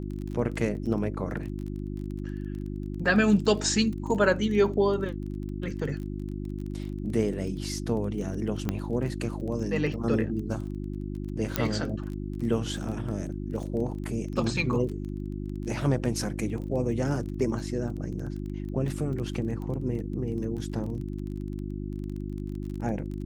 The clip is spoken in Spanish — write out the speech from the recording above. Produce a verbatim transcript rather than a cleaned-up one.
porque no me corre. Dame un top cinco para ti videojuegos de la historia. De la historia, los mejores que he jugado de, de la historia. Mi vida. Déjame Exacto. ver. Los, a ver, los juegos que... Top cinco. Déjame pensar que yo he jugado ya demasiadas vainas. ¿Cuáles fueron los que mejor me, me, me gustaron? A ver,